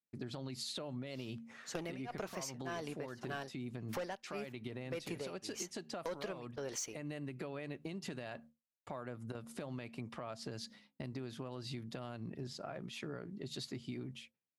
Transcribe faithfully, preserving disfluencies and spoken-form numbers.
There's only so many su enemiga profesional y personal to, to even fue la try to get into. Betty so Davis, it's a, it's a tough road. And then to go in into that part of the filmmaking process and do as well as you've done is, I'm sure, it's just a huge